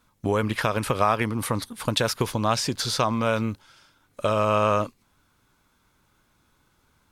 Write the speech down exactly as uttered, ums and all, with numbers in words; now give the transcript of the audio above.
wo eben die Karin Ferrari mit Fran- Francesco Fonassi zusammen äh,